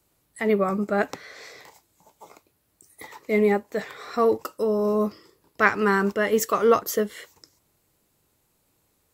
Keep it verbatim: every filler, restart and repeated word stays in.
anyone, but they only had the Hulk or Batman, but he's got lots of